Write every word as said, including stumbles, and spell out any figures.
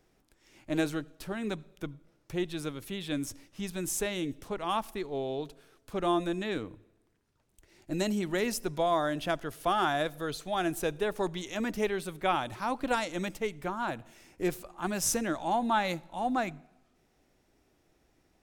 And as we're turning the, the pages of Ephesians, he's been saying, put off the old, put on the new. And then he raised the bar in chapter five, verse one, and said, therefore be imitators of God. How could I imitate God if I'm a sinner? All my, all my